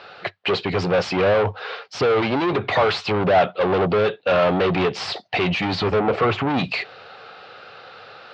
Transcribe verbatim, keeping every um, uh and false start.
just because of S E O. So you need to parse through that a little bit. Uh, maybe it's page views within the first week.